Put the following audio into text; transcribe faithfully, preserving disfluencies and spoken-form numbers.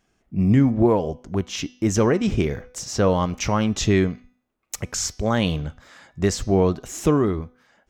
new world which is already here. So I'm trying to explain this world through